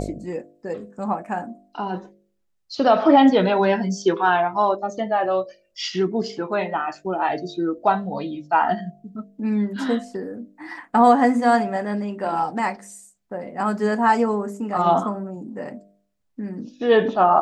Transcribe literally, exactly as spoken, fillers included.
喜剧，对，很好看啊。是的，《破产姐妹》我也很喜欢，然后到现在都时不时会拿出来就是观摩一番。嗯，确实。然后我很喜欢里面的那个 Max， 对，然后觉得他又性感又聪明，啊、对，嗯，是的。